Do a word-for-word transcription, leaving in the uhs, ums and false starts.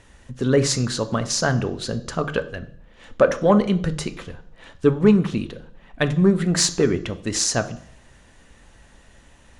the lacings of my sandals and tugged at them, but one in particular, the ringleader and moving spirit of this savage.